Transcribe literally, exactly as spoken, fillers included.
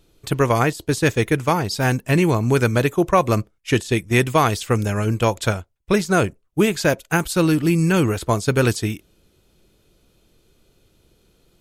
to provide specific advice, and anyone with a medical problem should seek the advice from their own doctor. Please note, we accept absolutely no responsibility